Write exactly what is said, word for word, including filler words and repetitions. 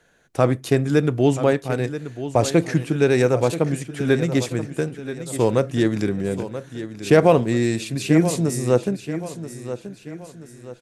Tabii kendilerini bozmayıp hani başka kültürlere ya da başka müzik türlerine geçmedikten sonra diyebilirim yani. Şey yapalım. e, şimdi şehir dışındasın zaten.